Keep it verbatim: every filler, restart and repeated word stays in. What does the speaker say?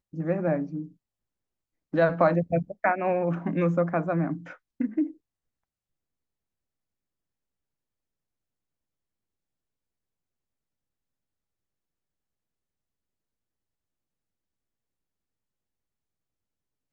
de verdade. Já pode até tocar no, no seu casamento.